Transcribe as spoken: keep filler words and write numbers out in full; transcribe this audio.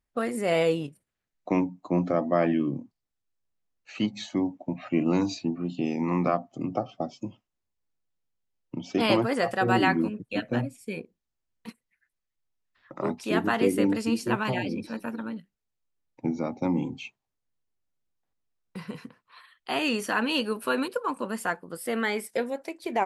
Pois é, e com, com trabalho fixo, com freelance, porque não dá, não tá fácil, né? Não sei é, como é que pois é, tá por aí, trabalhar com mas o que aqui tá, aparecer. O que aqui eu tô aparecer pegando pra tudo gente que trabalhar, a gente vai aparece. estar trabalhando. Exatamente. É isso, amigo. Foi muito bom conversar com você, mas eu vou ter que dar